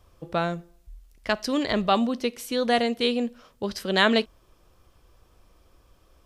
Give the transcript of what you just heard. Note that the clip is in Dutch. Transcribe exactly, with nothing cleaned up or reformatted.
Katoen en bamboetextiel daarentegen wordt voornamelijk